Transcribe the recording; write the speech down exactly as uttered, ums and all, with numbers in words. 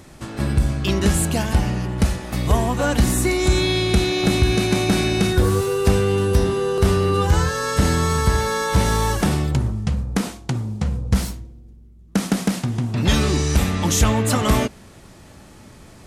In the sky, over the sea. Ooh, ah. Nous, on chante en anglais.